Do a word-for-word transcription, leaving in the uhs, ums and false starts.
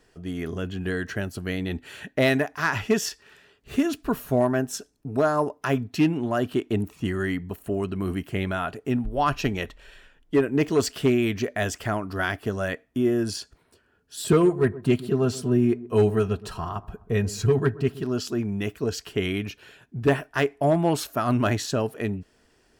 the legendary Transylvanian. And uh, his his performance, well, I didn't like it in theory before the movie came out. In watching it, you know, Nicolas Cage as Count Dracula is so ridiculously over the top and so ridiculously Nicolas Cage that I almost found myself in